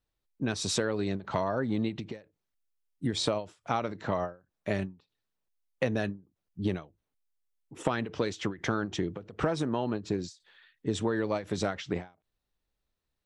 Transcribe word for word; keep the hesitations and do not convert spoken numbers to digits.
necessarily in the car. You need to get yourself out of the car and, and then, you know, find a place to return to. But the present moment is, is where your life is actually happening.